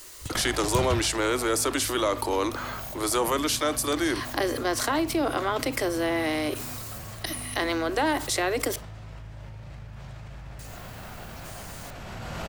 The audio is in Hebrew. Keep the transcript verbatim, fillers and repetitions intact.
כשהיא תחזור מהמשמרת ויעשה בשבילה הכל, וזה עובד לשני הצדדים. אז בהתחלה הייתי, אמרתי כזה, אני מודה שהיה לי כזה